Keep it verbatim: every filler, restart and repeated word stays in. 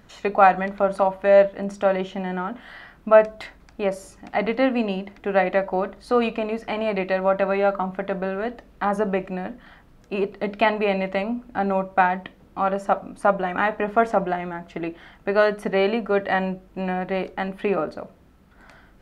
requirement for software installation and all, but yes, editor we need to write a code. So you can use any editor, whatever you are comfortable with as a beginner. It, it can be anything, a notepad or a sub, Sublime. I prefer Sublime actually because it's really good and uh, and free also.